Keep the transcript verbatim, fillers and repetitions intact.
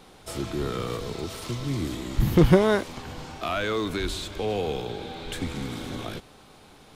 The girl for me. I owe this all to you.